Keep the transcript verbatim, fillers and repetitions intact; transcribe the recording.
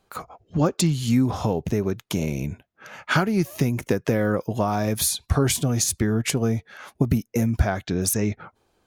what do you hope they would gain? How do you think that their lives, personally, spiritually, would be impacted as they